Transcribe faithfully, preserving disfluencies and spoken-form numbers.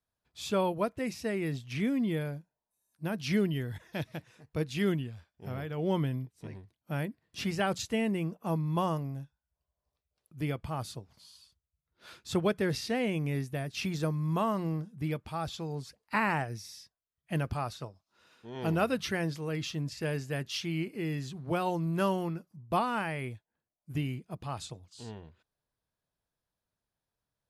So what they say is Junior, not Junior, but Junior, mm-hmm. all right, a woman, like, mm-hmm. right? She's outstanding among the apostles. So what they're saying is that she's among the apostles as an apostle. Mm. Another translation says that she is well known by the apostles. Mm.